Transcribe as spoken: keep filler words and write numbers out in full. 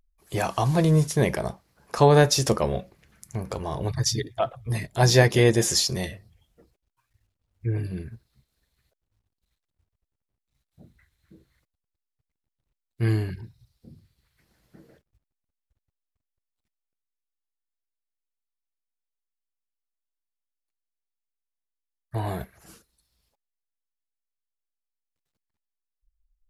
いや、あんまり似てないかな。顔立ちとかも、なんかまあ同じ、あ、ね、アジア系ですしね。うん。うん。はい。